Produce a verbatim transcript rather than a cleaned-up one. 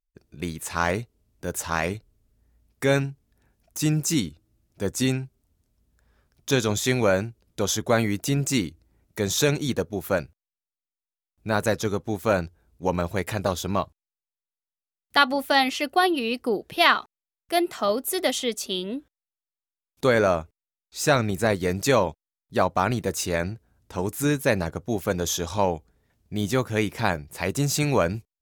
理财的财跟经济的经，这种新闻都是关于经济跟生意的部分。那在这个部分我们会看到什么？大部分是关于股票跟投资的事情。对了，像你在研究要把你的钱投资在哪个部分的时候，你就可以看财经新闻，